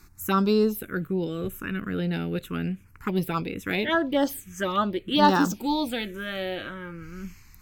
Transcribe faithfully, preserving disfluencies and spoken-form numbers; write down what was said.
Zombies or ghouls? I don't really know which one. Probably zombies, right? I would guess zombie. Yeah, because yeah. ghouls are the um